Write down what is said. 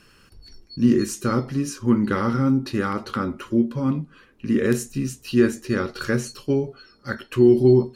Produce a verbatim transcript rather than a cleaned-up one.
Li establis hungaran teatran trupon, li estis ties teatrestro, aktoro,